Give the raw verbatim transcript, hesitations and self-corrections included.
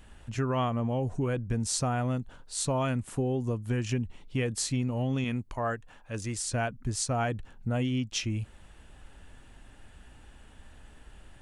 Geronimo, who had been silent, saw in full the vision he had seen only in part as he sat beside Naichi.